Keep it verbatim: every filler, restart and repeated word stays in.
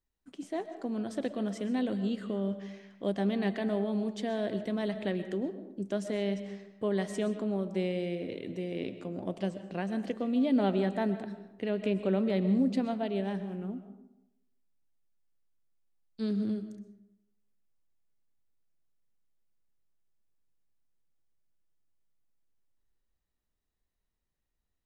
Quizás como no se reconocieron a los hijos, o también acá no hubo mucho el tema de la esclavitud, entonces población como de, de como otras razas, entre comillas, no había tanta. Creo que en Colombia hay mucha más variedad, ¿o no? Ujú.